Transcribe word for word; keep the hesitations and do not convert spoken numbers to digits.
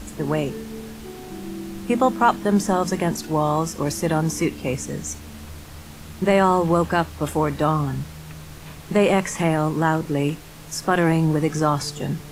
It's the weight. People prop themselves against walls or sit on suitcases. They all woke up before dawn. They exhale loudly, sputtering with exhaustion.